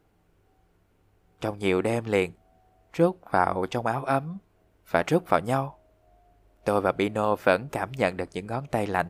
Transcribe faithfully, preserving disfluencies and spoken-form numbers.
Trong nhiều đêm liền, rút vào trong áo ấm và rút vào nhau, tôi và Pino vẫn cảm nhận được những ngón tay lạnh